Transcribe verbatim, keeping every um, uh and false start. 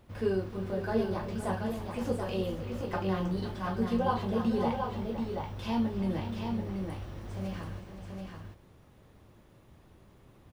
คือคุณเฟิร์นก็ยังอยากที่จะพิสูจน์ตัวเองกับงานนี้อีกครั้งคือคิดว่าเราทำได้ดีแหละทำได้ดีแหละแค่มันเหนื่อยแค่มันเหนื่อยใช่ไหมคะ